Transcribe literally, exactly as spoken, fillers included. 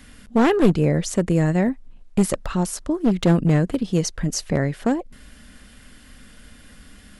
"Why, my dear," said the other, "is it possible you don't know that he is Prince Fairyfoot?"